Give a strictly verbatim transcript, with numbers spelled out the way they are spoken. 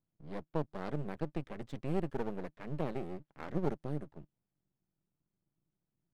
எப்ப பாரு நகத்தை கடிச்சிட்டே இருக்கிறவங்களை கண்டாலே அருவருப்பா இருக்கும்.